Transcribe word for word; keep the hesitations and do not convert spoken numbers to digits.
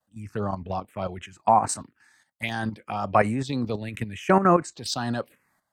Ether on BlockFi, which is awesome. And uh, by using the link in the show notes to sign up